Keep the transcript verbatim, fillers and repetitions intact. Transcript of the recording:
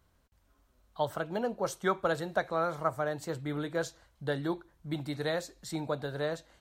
El fragment en qüestió presenta clares referències bíbliques de Lluc vint-i-tres cinquanta-tres